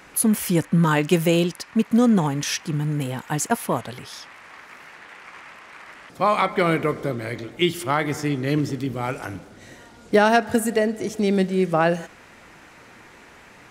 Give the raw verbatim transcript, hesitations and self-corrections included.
zum vierten Mal gewählt, mit nur neun Stimmen mehr als erforderlich. Frau Abgeordnete Doktor Merkel, ich frage Sie, nehmen Sie die Wahl an? Ja, Herr Präsident, ich nehme die Wahl